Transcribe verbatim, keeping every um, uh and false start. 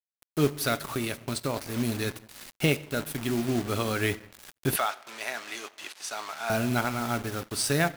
uppsatt chef på en statlig myndighet, häktad för grov obehörig befattning med hemlig uppgift i samma ärende. Han har arbetat på Säpo